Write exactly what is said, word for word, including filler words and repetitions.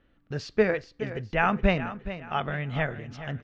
The spirits is the down payment of our inheritance